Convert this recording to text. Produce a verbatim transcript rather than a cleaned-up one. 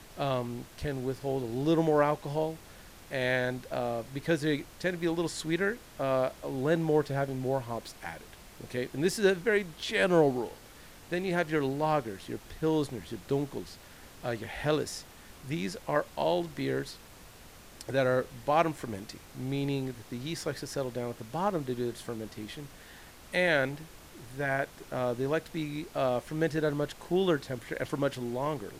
um, can withhold a little more alcohol, and uh, because they tend to be a little sweeter, uh, lend more to having more hops added. Okay, and this is a very general rule. Then you have your lagers, your pilsners, your dunkels, uh, your helles. These are all beers that are bottom fermenting, meaning that the yeast likes to settle down at the bottom to do its fermentation, and that uh, they like to be uh, fermented at a much cooler temperature and for much longer,